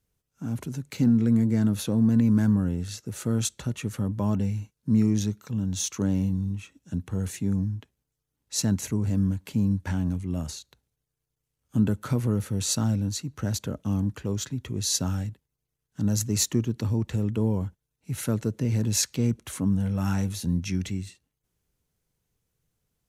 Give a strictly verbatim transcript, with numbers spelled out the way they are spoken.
After the kindling again of so many memories, the first touch of her body, musical and strange and perfumed, sent through him a keen pang of lust. Under cover of her silence, he pressed her arm closely to his side, and as they stood at the hotel door, he felt that they had escaped from their lives and duties.